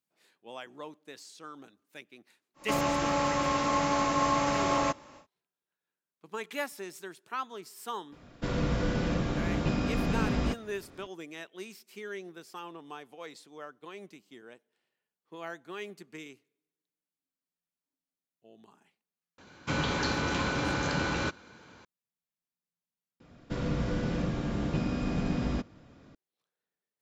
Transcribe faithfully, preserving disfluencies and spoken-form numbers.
Well, I wrote this sermon thinking, this is but my guess is there's probably some, if not in this building, at least hearing the sound of my voice, who are going to hear it, who are going to be, oh my.